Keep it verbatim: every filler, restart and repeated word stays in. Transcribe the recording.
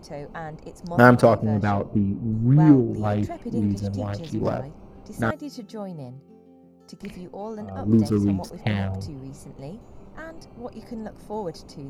And its I'm talking version. about the real well, the life reason why she left. Decided Not, to join in to give you all an uh, update on what we've been up to recently and what you can look forward to